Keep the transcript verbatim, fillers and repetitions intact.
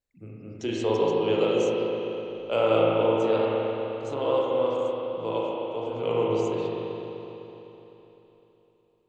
N natürlich zu Hause ausprobiert alles. Äh, und ja, das haben wir auch gemacht. War auch war auf jeden Fall auch noch lustig.